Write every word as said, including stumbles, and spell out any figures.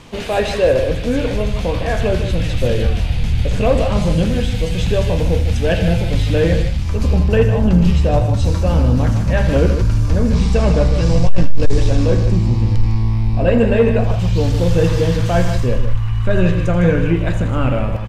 vijf sterren. En puur omdat het gewoon erg leuk is om te spelen. Het grote aantal nummers, dat verschilt van bijvoorbeeld thrash metal van Slayer, tot een compleet andere muziekstijl van Santana, maakt het erg leuk. En ook de gitaarbattles en online players zijn leuke toevoegingen. Alleen de lelijke achtergrond kost deze game vijf sterren. Verder is Guitar Hero drie echt een aanrader.